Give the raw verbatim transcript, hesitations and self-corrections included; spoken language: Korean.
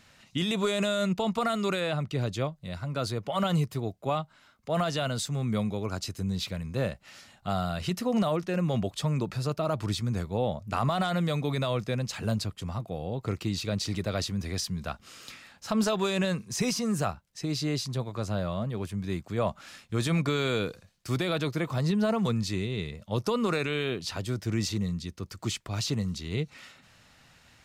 일, 이 부에는 뻔뻔한 노래 함께하죠. 예, 한 가수의 뻔한 히트곡과 뻔하지 않은 숨은 명곡을 같이 듣는 시간인데 아, 히트곡 나올 때는 뭐 목청 높여서 따라 부르시면 되고 나만 아는 명곡이 나올 때는 잘난 척 좀 하고 그렇게 이 시간 즐기다 가시면 되겠습니다. 삼, 사 부에는 새신사, 새시의 신청곡과 사연 요거 준비되어 있고요. 요즘 그 두 대 가족들의 관심사는 뭔지 어떤 노래를 자주 들으시는지 또 듣고 싶어 하시는지